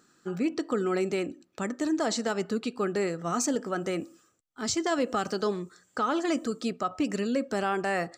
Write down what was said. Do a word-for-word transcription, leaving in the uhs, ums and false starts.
வீட்டுக்குள் நுழைந்தேன். படுத்திருந்த அஷிதாவை தூக்கி கொண்டு வாசலுக்கு வந்தேன். அஷிதாவை பார்த்ததும் கால்களை தூக்கி பப்பி கிரில்லை பெறாண்ட